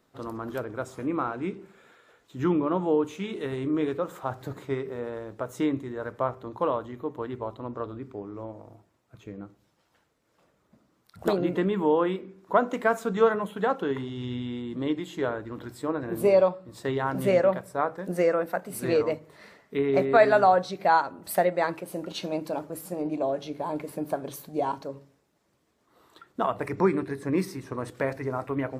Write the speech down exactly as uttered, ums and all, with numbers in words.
non mangiare grassi animali, ci giungono voci eh, in merito al fatto che eh, pazienti del reparto oncologico poi gli portano brodo di pollo a cena. Quindi, no, ditemi voi, quante cazzo di ore hanno studiato i medici di nutrizione? Nel, Zero. In sei anni Zero. Di cazzate? Zero, infatti si Zero. Vede. E... e poi la logica sarebbe anche semplicemente una questione di logica, anche senza aver studiato. No, perché poi i nutrizionisti sono esperti di anatomia